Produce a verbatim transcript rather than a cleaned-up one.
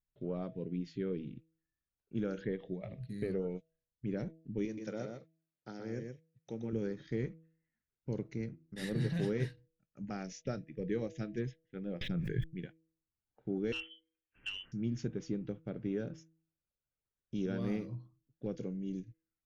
jugaba por vicio y, y lo dejé de jugar. Ok. Pero mira, voy a entrar a ver cómo lo dejé, porque me acuerdo que jugué bastante, y cuando digo bastantes, hablando de bastantes, mira, jugué mil setecientas partidas y gané Wow. cuatro mil.